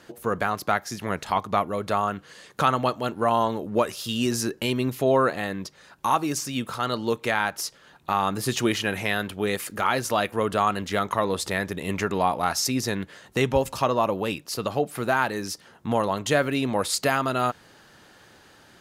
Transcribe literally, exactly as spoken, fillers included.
for a bounce back season. We're going to talk about Rodon, kind of what went wrong, what he is aiming for, and obviously you kind of look at Um, the situation at hand with guys like Rodon and Giancarlo Stanton injured a lot last season. They both cut a lot of weight. So the hope for that is more longevity, more stamina.